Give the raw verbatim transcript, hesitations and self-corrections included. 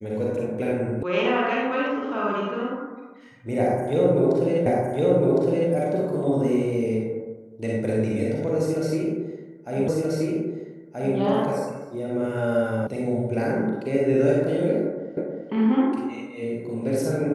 Me encuentro en plan Buena, bacán, ¿cuál es tu favorito? mira, yo me gusta ver yo me gusta ver hartos como de de emprendimientos, por decirlo así. Hay un Ya. podcast que se llama Tengo un plan, que es de dos españoles Ujú. que conversan